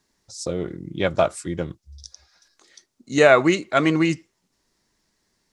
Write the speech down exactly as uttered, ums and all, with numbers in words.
So you have that freedom. Yeah, we, I mean, we,